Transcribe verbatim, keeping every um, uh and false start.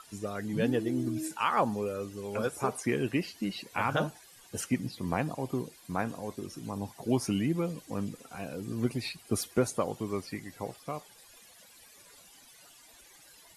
sagen. Die werden ja denken, du bist arm oder so. Also partiell du? Richtig, aber Aha. es geht nicht um mein Auto. Mein Auto ist immer noch große Liebe und also wirklich das beste Auto, das ich je gekauft habe.